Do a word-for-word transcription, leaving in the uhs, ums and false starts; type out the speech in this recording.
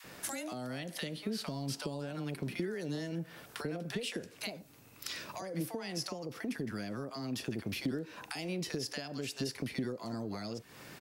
All right, thank you. So I'll install that on the computer and then print up a picture. Okay. All right, before I install the printer driver onto the computer, I need to establish this computer on our wireless